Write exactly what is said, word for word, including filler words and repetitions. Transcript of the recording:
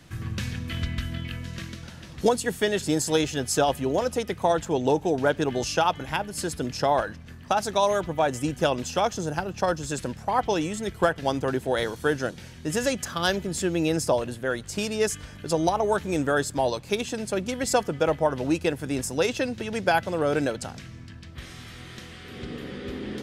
Once you're finished the installation itself, you'll want to take the car to a local reputable shop and have the system charged. Classic Autowear provides detailed instructions on how to charge the system properly using the correct one thirty-four A refrigerant. This is a time-consuming install. It is very tedious. There's a lot of working in very small locations, so give yourself the better part of a weekend for the installation, but you'll be back on the road in no time.